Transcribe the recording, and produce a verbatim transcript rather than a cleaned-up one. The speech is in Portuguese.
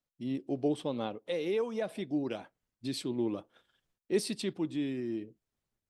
e o Bolsonaro. É eu e a figura, disse o Lula. Esse tipo de